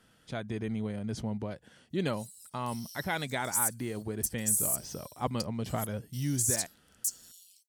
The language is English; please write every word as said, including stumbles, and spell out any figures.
which I did anyway on this one, but you know, um, I kind of got an idea of where the fans are, so I'm gonna, I'm gonna try to use that